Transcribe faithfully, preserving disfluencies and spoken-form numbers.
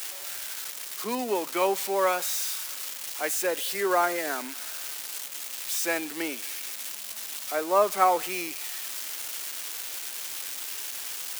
Who will go for us? I said, here I am, send me. I love how he